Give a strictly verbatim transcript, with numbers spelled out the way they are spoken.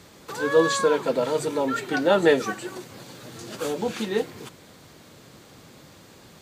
dalışlara kadar hazırlanmış piller mevcut. Bu pili